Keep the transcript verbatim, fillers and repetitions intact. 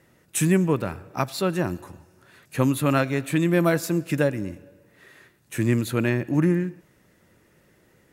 주님보다 앞서지 않고 겸손하게 주님의 말씀 기다리니 주님 손에 우리를